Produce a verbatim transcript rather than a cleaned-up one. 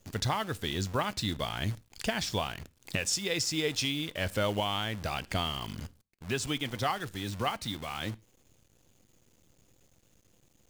Photography is brought to you by CacheFly at C A C H E F L Y dot com. This Week in Photography is brought to you by